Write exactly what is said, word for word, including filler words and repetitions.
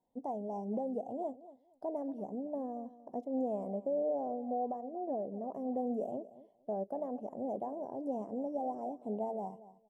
Ảnh toàn làm đơn giản nha. Có năm thì ảnh ờ, ở trong nhà này cứ ờ, mua bánh rồi nấu ăn đơn giản. Rồi có năm thì ảnh lại đón ở nhà ảnh ở Gia Lai á, thành ra là